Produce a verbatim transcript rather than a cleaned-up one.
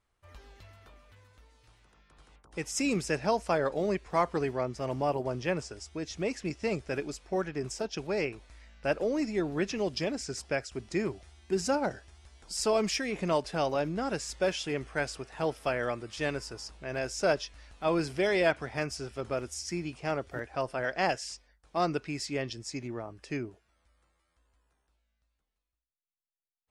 It seems that Hellfire only properly runs on a Model one Genesis, which makes me think that it was ported in such a way that only the original Genesis specs would do. Bizarre! So I'm sure you can all tell I'm not especially impressed with Hellfire on the Genesis, and as such, I was very apprehensive about its C D counterpart Hellfire S on the P C Engine C D ROM too.